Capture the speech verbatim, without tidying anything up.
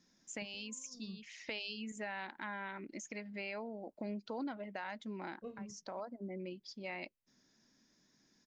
Seis que Hum, fez a, a escreveu, contou, na verdade, uma a uhum, história, né, meio que a,